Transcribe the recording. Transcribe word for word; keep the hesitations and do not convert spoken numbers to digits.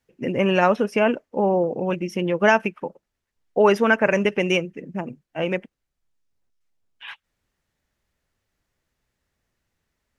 en, en el lado social o, o el diseño gráfico, o es una carrera independiente. O sea, ahí me...